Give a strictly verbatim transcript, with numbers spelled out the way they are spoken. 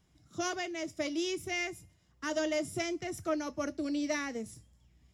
jóvenes felices, adolescentes con oportunidades.